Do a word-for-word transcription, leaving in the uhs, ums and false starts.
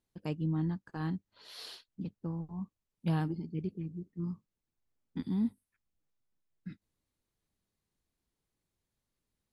kayak gimana kan gitu. Ya bisa jadi kayak gitu. Mm-mm.